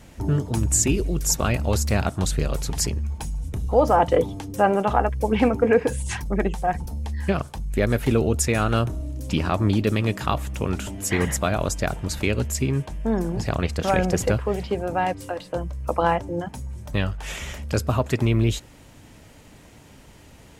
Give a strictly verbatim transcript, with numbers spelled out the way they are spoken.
um C O zwei aus der Atmosphäre zu ziehen. Großartig. Dann sind doch alle Probleme gelöst, würde ich sagen. Ja, wir haben ja viele Ozeane, die haben jede Menge Kraft und C O zwei aus der Atmosphäre ziehen. Mhm. Ist ja auch nicht das Schlechteste. Ein bisschen positive Vibes heute verbreiten, ne? Ja, das behauptet nämlich